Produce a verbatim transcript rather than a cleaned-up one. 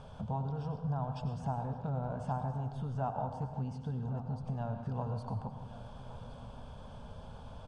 Podržu naučnu saradnicu za odsek u istoriji umetnosti na Filozofskom fakultetu.